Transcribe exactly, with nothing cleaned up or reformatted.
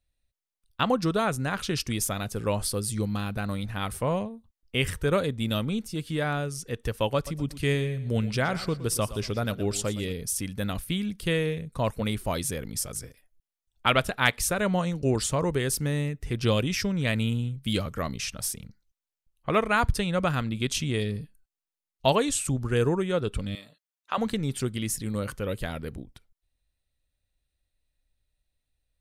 اما جدا از نقشش توی صنعت راهسازی و معدن و این حرفا، اختراع دینامیت یکی از اتفاقاتی بود که منجر شد به ساخته شدن قرص‌های سیلدنافیل که کارخونه فایزر میسازه. البته اکثر ما این قرص‌ها رو به اسم تجاریشون یعنی ویاگرا میشناسیم. حالا ربط اینا به همدیگه چیه؟ آقای سوبررو رو یادتونه؟ همون که نیتروگلیسرین رو اختراع کرده بود.